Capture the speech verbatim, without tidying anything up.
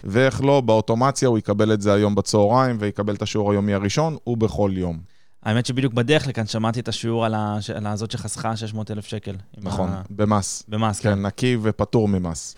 ואיך לא, באוטומציה הוא יקבל את זה היום בצהריים, ויקבל את השיעור היומי הראשון, ובכל יום. האמת שבדיוק בדרך לכאן שמעתי את השיעור על הזאת שחסכה שש מאות אלף שקל. נכון, במס. במס, כן. כן, נקי ופטור ממס.